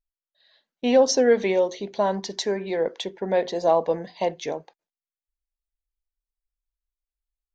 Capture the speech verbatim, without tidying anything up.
He also revealed he planned to tour Europe to promote his album "Head Job".